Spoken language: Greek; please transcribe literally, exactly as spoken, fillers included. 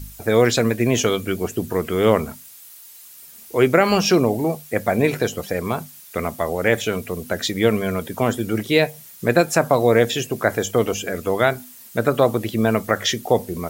θεώρησαν με την είσοδο του εικοστού πρώτου αιώνα. Ο Ιμπράμ Σούνογλου επανήλθε στο θέμα των απαγορεύσεων των ταξιδιών μειονοτικών στην Τουρκία μετά τις απαγορεύσεις του καθεστώτος Ερντογάν μετά το αποτυχημένο πραξικόπημα